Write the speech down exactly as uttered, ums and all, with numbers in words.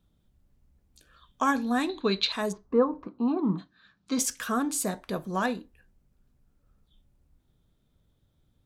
Our language has built in this concept of light.